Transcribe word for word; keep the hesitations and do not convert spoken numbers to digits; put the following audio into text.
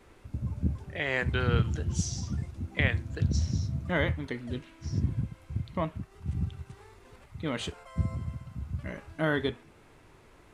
And uh, this. And this. Alright, I think I'm good. Come on. Give my shit. Alright, alright, good.